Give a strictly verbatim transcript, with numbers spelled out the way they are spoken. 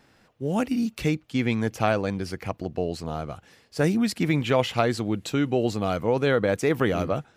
Why did he keep giving the tail enders a couple of balls and over? So he was giving Josh Hazlewood two balls and over, or thereabouts, every mm. over,